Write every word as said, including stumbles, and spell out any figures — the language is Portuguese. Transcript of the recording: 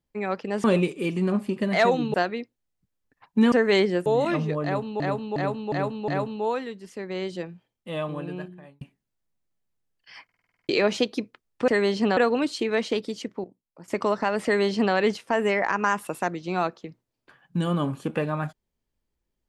aqui nas... Não, ele, ele não fica na É o, cerveja. sabe? Não, Cerveja. é o Mojo é o, molho. mo- é o, mo- é o, mo- é o, mo- é o molho de cerveja. É o molho da Hum. carne. Eu achei que por cerveja não. Por algum motivo, eu achei que, tipo, você colocava cerveja na hora de fazer a massa, sabe? De nhoque. Não, não, você pega a massa